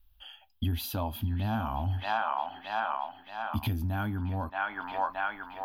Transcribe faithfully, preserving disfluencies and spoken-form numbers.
yourself now, now, now, now, because now you're more, now you're more, now you're more.